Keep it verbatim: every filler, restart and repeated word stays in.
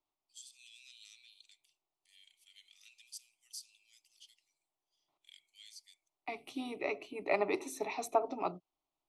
خصوصا لو انا اللي اعمل الاكل، بي- فبيبقى عندي مثلا الحرص ان هو يطلع شكله آه، كويس جدا. اكيد اكيد، انا بقيت الصراحه استخدم